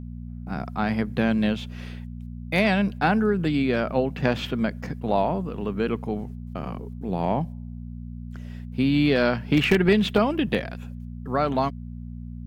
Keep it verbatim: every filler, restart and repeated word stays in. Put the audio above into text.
uh, I have done this. And under the uh, Old Testament law, the Levitical uh, law, he uh, he should have been stoned to death right along